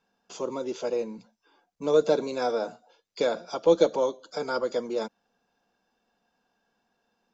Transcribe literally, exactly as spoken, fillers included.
de forma diferent, no determinada, que, a poc a poc, anava canviant.